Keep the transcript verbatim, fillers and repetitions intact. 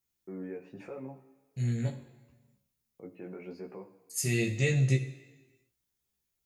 Euh, il y a FIFA, non? Non, Ok, bah je sais pas. c'est D N D.